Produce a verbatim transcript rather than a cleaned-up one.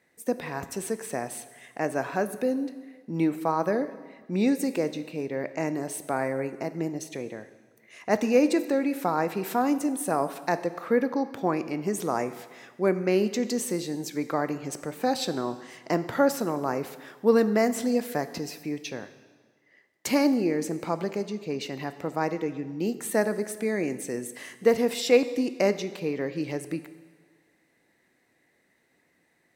the path to success as a husband, new father, music educator, and aspiring administrator. At the age of thirty-five, he finds himself at the critical point in his life where major decisions regarding his professional and personal life will immensely affect his future. Ten years in public education have provided a unique set of experiences that have shaped the educator he has become.